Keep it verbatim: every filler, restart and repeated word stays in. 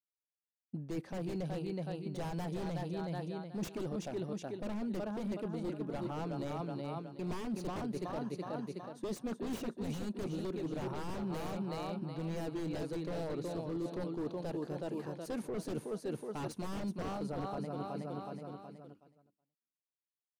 دیکھا ہی نہیں نہیں جانا ہی نہیں مشکل مشکل ہوتا ہے، اور ہم دیکھتے ہیں کہ بزرگ ابراہیم نے ایمان سے ذکر دکھا، تو اس میں کوئی شک نہیں کہ بزرگ ابراہیم نے دنیاوی لذتوں اور سہولتوں کو ترک کر صرف اور صرف آسمان پر خزانہ پانے